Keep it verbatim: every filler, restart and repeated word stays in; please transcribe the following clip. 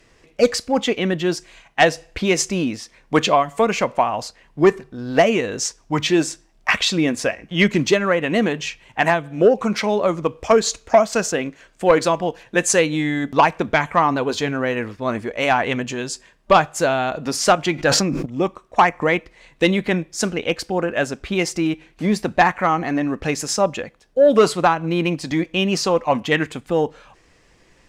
Export your images as P S Ds, which are Photoshop files, with layers, which is actually insane. You can generate an image and have more control over the post-processing. For example, let's say you like the background that was generated with one of your A I images, but uh, the subject doesn't look quite great, then you can simply export it as a P S D, use the background, and then replace the subject. All this without needing to do any sort of generative fill